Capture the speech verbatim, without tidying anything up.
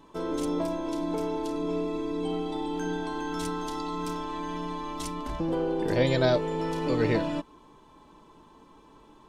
You're hanging out over here.